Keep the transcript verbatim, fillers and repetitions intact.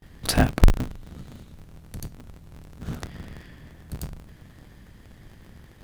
tap.